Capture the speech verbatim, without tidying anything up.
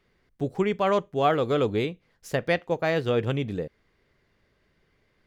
পুখুৰী পাৰত পোৱাৰ লগে লগেই চেপেত ককায়ে জয়ধ্বনি দিলে